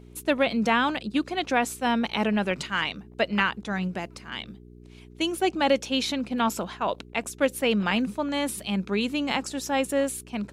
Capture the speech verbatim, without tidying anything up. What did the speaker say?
Once they're written down, you can address them at another time, but not during bedtime. Things like meditation can also help. Experts say mindfulness and breathing exercises can